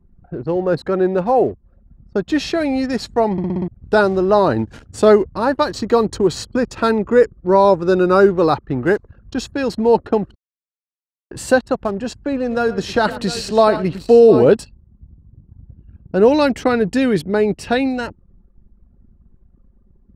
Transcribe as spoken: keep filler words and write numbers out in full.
has almost gone in the hole. So just showing you this from down the line. So I've actually gone to a split hand grip rather than an overlapping grip. Just feels more comfortable. Set up, I'm just feeling though the shaft is slightly forward. And all I'm trying to do is maintain that